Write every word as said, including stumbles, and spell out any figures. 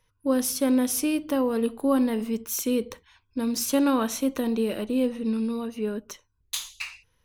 Wasichana sita walikuwa na viti sita na msichana wa sita ndiye aliyevinunua vyote.